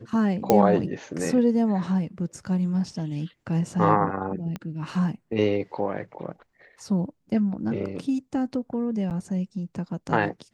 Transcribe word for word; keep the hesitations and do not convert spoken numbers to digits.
はい。でも、怖いいですね。それでも、はい、ぶつかりましたね。一回最後、ああ、バイクが。はい。ええ、怖い怖い。そう。でも、なんかええ、聞いたところでは、最近行った方はい。に